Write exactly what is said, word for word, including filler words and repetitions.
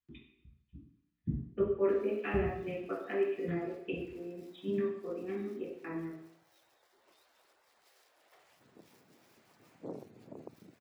Soporte a las lenguas adicionales que incluyen chino, coreano y español.